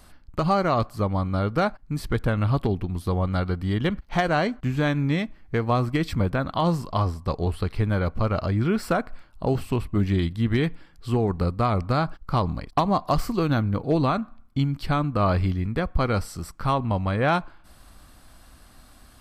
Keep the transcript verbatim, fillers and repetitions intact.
Daha rahat zamanlarda, nispeten rahat olduğumuz zamanlarda diyelim, her ay düzenli ve vazgeçmeden az az da olsa kenara para ayırırsak Ağustos böceği gibi zorda darda kalmayız. Ama asıl önemli olan imkan dahilinde parasız kalmamaya